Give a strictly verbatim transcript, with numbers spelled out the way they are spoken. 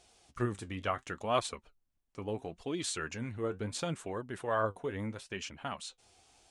proved to be Doctor Glossop, the local police surgeon who had been sent for before our quitting the station house.